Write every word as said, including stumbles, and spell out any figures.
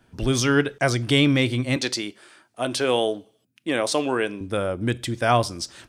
Blizzard as a game-making entity until, you know, somewhere in the mid two thousands.